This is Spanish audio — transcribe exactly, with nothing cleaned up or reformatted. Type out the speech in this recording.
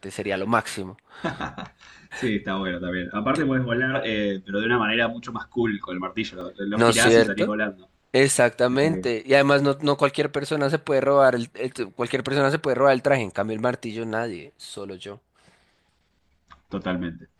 te sería lo máximo. Sí, está bueno también. Aparte puedes volar, eh, pero de una manera mucho más cool con el martillo. Lo, lo ¿No es girás y salís cierto? volando. Eh, Exactamente. Y además no, no cualquier persona se puede robar el, el- cualquier persona se puede robar el traje. En cambio el martillo nadie, solo yo. Totalmente.